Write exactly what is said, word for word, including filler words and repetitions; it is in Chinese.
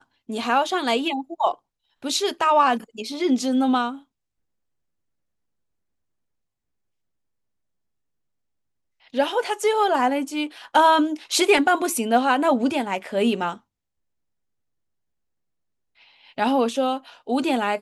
你还要上来验货，不是大袜子，你是认真的吗？然后他最后来了一句，嗯，十点半不行的话，那五点来可以吗？然后我说五点来